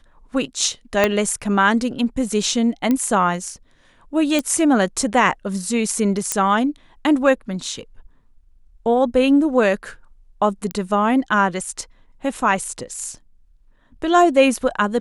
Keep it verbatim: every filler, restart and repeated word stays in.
which, though less commanding in position and size, were yet similar to that of Zeus in design and workmanship, all being the work of the divine artist Hephaestus. Below these were other